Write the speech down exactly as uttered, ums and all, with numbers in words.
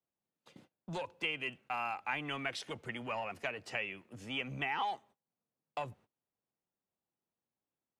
Look, David, uh, I know Mexico pretty well, and I've got to tell you, the amount of